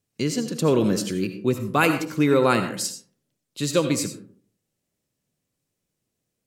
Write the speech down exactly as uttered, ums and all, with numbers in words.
isn't a total mystery with bite clear aligners. Just don't be surprised.